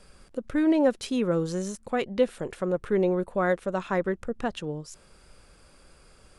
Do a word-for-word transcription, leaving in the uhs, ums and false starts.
The pruning of tea roses is quite different from the pruning required for the hybrid perpetuals.